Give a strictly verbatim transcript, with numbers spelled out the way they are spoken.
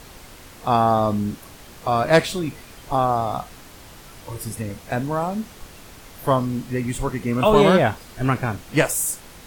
Um, uh, actually, uh, what's his name? Emran from they used to work at Game Informer. Oh yeah, yeah. Emran Khan. Yes.